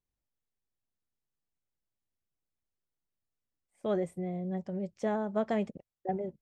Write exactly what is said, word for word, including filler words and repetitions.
そうですね。なんかめっちゃバカみたいな。